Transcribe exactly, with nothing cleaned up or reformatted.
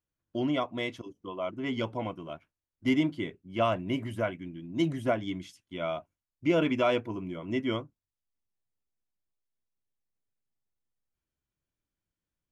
Onu yapmaya çalışıyorlardı ve yapamadılar. Dedim ki ya ne güzel gündü, ne güzel yemiştik ya. Bir ara bir daha yapalım diyorum. Ne diyorsun?